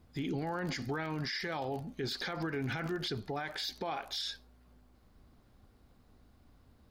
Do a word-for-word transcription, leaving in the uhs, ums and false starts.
The orange-brown shell is covered in hundreds of black spots.